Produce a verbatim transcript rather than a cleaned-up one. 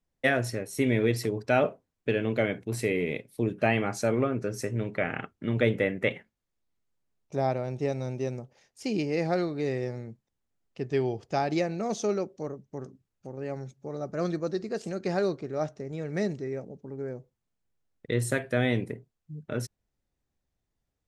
Eh, O sea, sí me hubiese gustado, pero nunca me puse full time a hacerlo, entonces nunca, nunca intenté. Claro, entiendo, entiendo. Sí, es algo que, que te gustaría, no solo por, por, por, digamos, por la pregunta hipotética, sino que es algo que lo has tenido en mente, digamos, por lo que veo. Exactamente.